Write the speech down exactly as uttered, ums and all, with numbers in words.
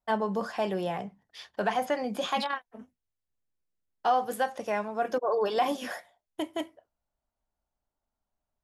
انا بطبخ حلو يعني، فبحس ان دي حاجة. اه بالظبط كده، انا برضو بقول ايوه.